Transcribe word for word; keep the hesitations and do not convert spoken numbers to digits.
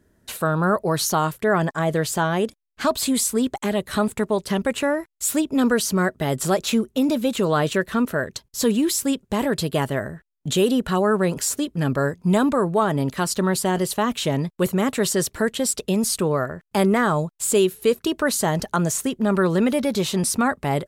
Firmer or softer on either side? Helps you sleep at a comfortable temperature? Sleep Number Smart Beds let you individualize your comfort, so you sleep better together. J D Power ranks Sleep Number number one in customer satisfaction with mattresses purchased in-store. And now, save fifty percent on the Sleep Number Limited Edition Smart Bed